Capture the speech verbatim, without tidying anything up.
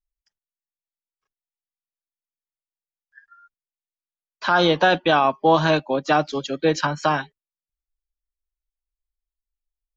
他也代表波黑国家足球队参赛。